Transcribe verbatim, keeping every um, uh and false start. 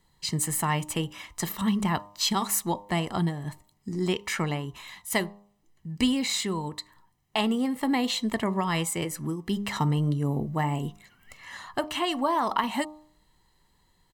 Society to find out just what they unearth, literally. So be assured, any information that arises will be coming your way. Okay, well, I hope